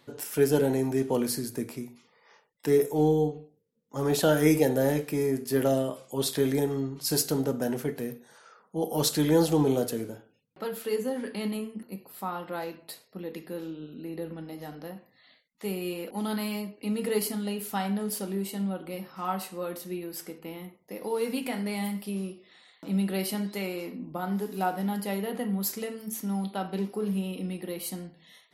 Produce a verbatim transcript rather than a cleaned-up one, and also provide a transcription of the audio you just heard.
Fraser ਰਨਿਨ ਦੀ policies ਦੇਖੀ ਅਤੇ ਉਹ ਹਮੇਸ਼ਾ ਇਹੀ ਕਹਿੰਦਾ ਹੈ ਕਿ ਜਿਹੜਾ ਆਸਟ੍ਰੇਲੀਅਨ ਸਿਸਟਮ ਦਾ ਬੈਨੀਫਿਟ ਹੈ ਉਹ ਆਸਟ੍ਰੇਲੀਅਨਸ ਨੂੰ ਮਿਲਣਾ ਚਾਹੀਦਾ। ਪਰ ਫਰੇਜ਼ਰ ਰਨਿਨ ਇੱਕ ਫਾਰ ਰਾਈਟ ਪੋਲੀਟੀਕਲ ਲੀਡਰ ਮੰਨਿਆ ਜਾਂਦਾ ਹੈ ਅਤੇ ਉਹਨਾਂ ਨੇ ਇਮੀਗ੍ਰੇਸ਼ਨ ਲਈ ਫਾਈਨਲ ਸੋਲਿਊਸ਼ਨ ਵਰਗੇ ਹਾਰਸ਼ ਵਰਡਸ ਵੀ ਯੂਜ਼ ਕੀਤੇ ਹੈ ਅਤੇ ਉਹ ਇਹ ਵੀ ਕਹਿੰਦੇ ਹੈ ਕਿ ਇਮੀਗ੍ਰੇਸ਼ਨ 'ਤੇ ਬੰਦ ਲਾ ਦੇਣਾ ਚਾਹੀਦਾ ਅਤੇ ਮੁਸਲਿਮਸ ਨੂੰ ਤਾਂ ਬਿਲਕੁਲ ਹੀ ਇਮੀਗ੍ਰੇਸ਼ਨ